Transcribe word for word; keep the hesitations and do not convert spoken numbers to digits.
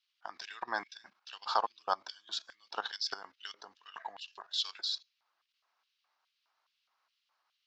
Anteriormente, trabajaron durante años en otra agencia de empleo temporal como supervisores.